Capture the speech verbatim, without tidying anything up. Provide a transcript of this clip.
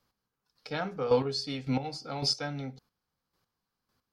Campbell received Most Outstanding Player.